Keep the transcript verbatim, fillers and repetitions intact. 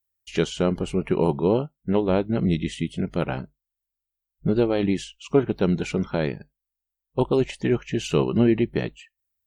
Сейчас сам посмотрю. Ого! Ну ладно, мне действительно пора. Ну давай, Лис, сколько там до Шанхая? Около четырех часов, ну или пять.